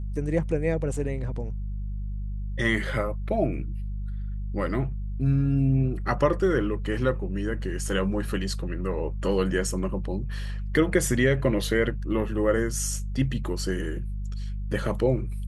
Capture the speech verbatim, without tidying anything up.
tendrías planeado para hacer en Japón? En Japón, bueno, mm, aparte de lo que es la comida, que estaría muy feliz comiendo todo el día estando en Japón, creo que sería conocer los lugares típicos eh, de Japón.